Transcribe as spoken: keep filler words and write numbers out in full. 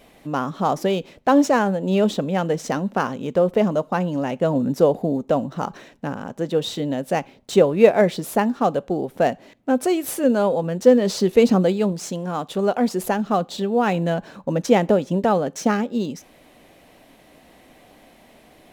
嘛哈，所以当下呢你有什么样的想法也都非常的欢迎来跟我们做互动哈。那这就是呢在九月二十三号的部分。那这一次呢我们真的是非常的用心啊，除了二十三号之外呢，我们既然都已经到了嘉义，